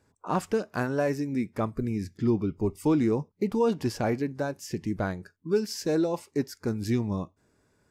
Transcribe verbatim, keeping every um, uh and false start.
After analyzing the company's global portfolio, it was decided that Citibank will sell off its consumer